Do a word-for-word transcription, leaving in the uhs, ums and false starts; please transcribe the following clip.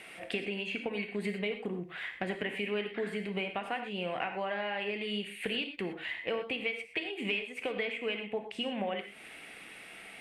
Porque tem gente que come ele cozido meio cru, mas eu prefiro ele cozido bem passadinho. Agora ele frito, eu tem vezes, tem vezes que eu deixo ele um pouquinho mole.